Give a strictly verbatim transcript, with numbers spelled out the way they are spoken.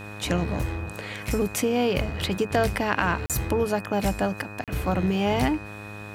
Čelovou. Lucie je ředitelka a spoluzakladatelka Performie.